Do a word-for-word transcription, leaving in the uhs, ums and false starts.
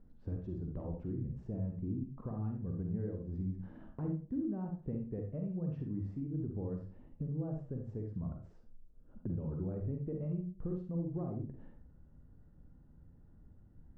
such as adultery, insanity, crime, or venereal disease, I do not think that anyone should receive a divorce in less than six months. Nor do I think that any personal right